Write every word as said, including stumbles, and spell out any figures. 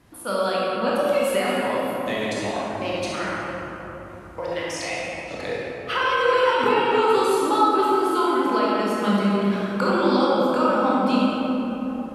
So, like, what's a few examples? Maybe tomorrow. Maybe tomorrow. Or the next day. Okay. How do you have brand deals of small business owners like this, my dude? Go to Lowe's, go to Home Depot.